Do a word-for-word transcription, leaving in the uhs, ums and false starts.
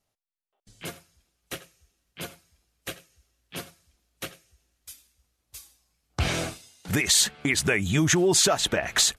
This is The Usual Suspects